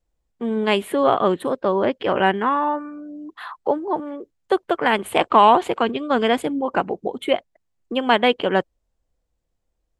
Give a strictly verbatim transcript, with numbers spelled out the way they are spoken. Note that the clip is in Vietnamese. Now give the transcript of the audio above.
Ừ, ngày xưa ở chỗ tớ ấy kiểu là nó cũng không, tức tức là sẽ có sẽ có những người người ta sẽ mua cả một bộ truyện, nhưng mà đây kiểu là